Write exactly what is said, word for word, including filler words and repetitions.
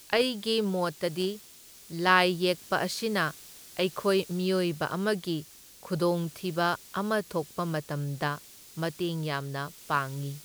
ꯑꯩꯒꯤ ꯃꯣꯠꯇꯗꯤ ꯂꯥꯏ ꯌꯦꯛꯄ ꯑꯁꯤꯅ ꯑꯩꯈꯣꯏ ꯃꯤꯑꯣꯏꯕ ꯑꯃꯒꯤ ꯈꯨꯗꯣꯡꯊꯤꯕ ꯑꯃ ꯊꯣꯛꯄ ꯃꯇꯝꯗ ꯃꯇꯦꯡ ꯌꯥꯝꯅ ꯄꯥꯡꯢ꯫